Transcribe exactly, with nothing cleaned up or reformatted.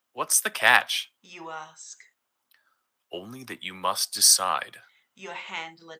What's the catch? You ask. Only that you must decide. Your hand